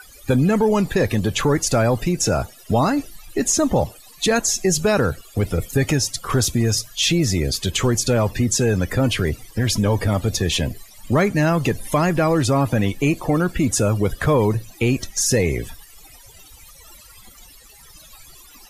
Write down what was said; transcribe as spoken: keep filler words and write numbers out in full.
The number one pick in Detroit-style pizza. Why? It's simple. Jets is better. With the thickest, crispiest, cheesiest Detroit-style pizza in the country, there's no competition. Right now, get five dollars off any eight-corner pizza with code eight save.